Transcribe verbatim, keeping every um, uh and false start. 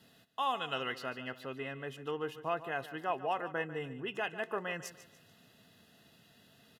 On another exciting episode of the Animation Deliberation Podcast, we got waterbending, we got necromancy.